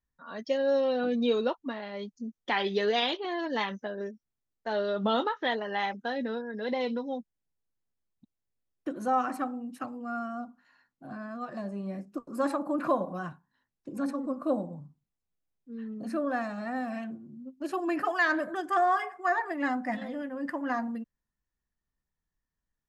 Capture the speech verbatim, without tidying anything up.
Ờ, chứ nhiều lúc mà cày dự án á, làm từ từ mở mắt ra là làm tới nửa nửa đêm đúng không? Tự do trong trong ờ, ờ, gọi là gì nhỉ, tự do trong khuôn khổ mà, tự do trong khuôn khổ. Nói Ừ. chung là, nói chung mình không làm được cũng được thôi, không ai bắt mình làm cả, nhưng mà mình không làm mình